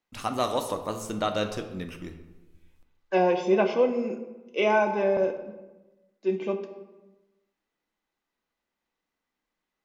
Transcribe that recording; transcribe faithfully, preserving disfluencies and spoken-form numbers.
Hansa Rostock, was ist denn da dein Tipp in dem Spiel? Äh, ich sehe da schon eher der, den Club